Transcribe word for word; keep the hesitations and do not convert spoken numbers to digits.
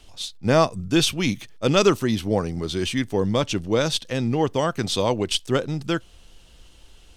Now, this week, another freeze warning was issued for much of west and north Arkansas, which threatened their